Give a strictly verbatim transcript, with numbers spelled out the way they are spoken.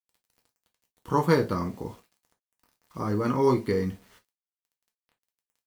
Profeetanko? Aivan oikein.